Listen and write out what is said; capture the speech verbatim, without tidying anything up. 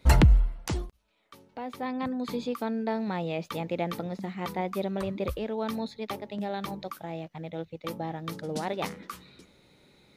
Pasangan musisi kondang Maya Estianty dan pengusaha tajir melintir Irwan Muzri tak ketinggalan untuk merayakan Idul Fitri bareng keluarga.